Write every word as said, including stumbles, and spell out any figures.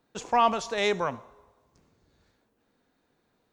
His promise to Abram.